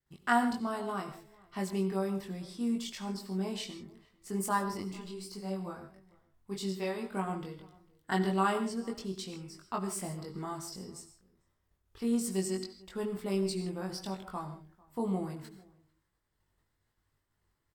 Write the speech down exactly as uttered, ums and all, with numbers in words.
And my life has been going through a huge transformation since I was introduced to their work, which is very grounded and aligns with the teachings of Ascended Masters. Please visit twin flames universe dot com for more info.